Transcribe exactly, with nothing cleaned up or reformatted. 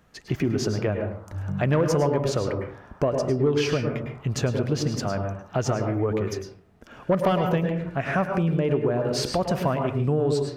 if you listen again. I know it's a long episode, but it will shrink in terms of listening time as I rework it. One final thing, I have been made aware that Spotify ignores